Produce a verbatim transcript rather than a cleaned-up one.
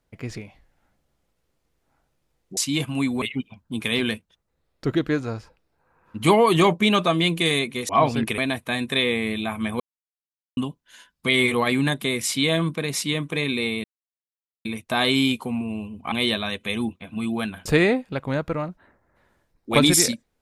Que sí. Sí, es muy bueno, increíble. ¿Tú qué piensas? Yo, yo opino también que, que No wow, sé. increíble, está entre las mejores del mundo, pero hay una que siempre, siempre le, le está ahí como a ella, la de Perú, es muy buena. ¿Sí? La comida peruana. ¿Cuál sería? Buenísima.